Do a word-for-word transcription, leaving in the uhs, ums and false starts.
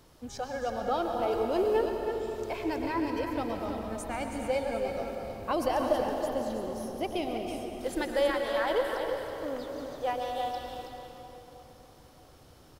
شهر رمضان وهيقولوا لنا احنا بنعمل ايه في رمضان؟ بنستعد ازاي لرمضان؟ عاوزه ابدا بالاستاذ يونس. ازيك يا يونس؟ اسمك ده يعني ايه عارف؟ يعني